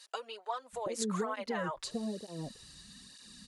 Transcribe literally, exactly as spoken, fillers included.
Only one voice cried out.